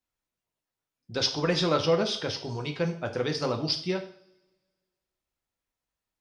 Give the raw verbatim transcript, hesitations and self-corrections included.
Descobreix aleshores que es comuniquen a través de la bústia.